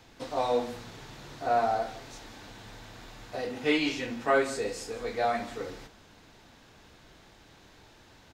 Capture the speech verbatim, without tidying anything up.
of uh, adhesion process that we're going through.